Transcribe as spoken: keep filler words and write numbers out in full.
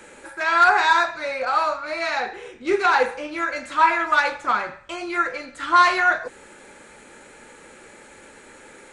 So happy. Oh man. You guys, in your entire lifetime, in your entire